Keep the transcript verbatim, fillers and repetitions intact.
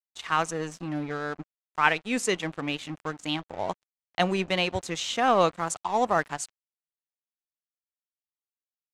which houses, you know, your product usage information, for example. And we've been able to show across all of our customers